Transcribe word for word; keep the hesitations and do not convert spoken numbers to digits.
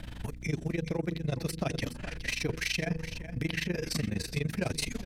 І уряд робить недостатньо, щоб ще більше знизити інфляцію.